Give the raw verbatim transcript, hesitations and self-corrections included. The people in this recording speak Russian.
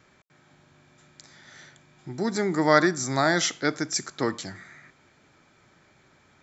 будем говорить знаешь это тиктоки